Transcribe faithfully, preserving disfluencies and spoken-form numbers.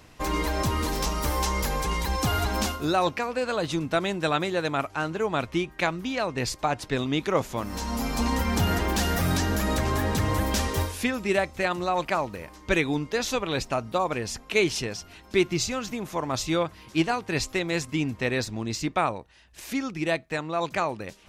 L'alcalde de l'Ajuntament de l'Ametlla de Mar, Andreu Martí, canvia el despatx pel micròfon. Fil directe amb l'alcalde. Preguntes sobre l'estat d'obres, queixes, peticions d'informació i d'altres temes d'interès municipal. Fil directe amb l'alcalde.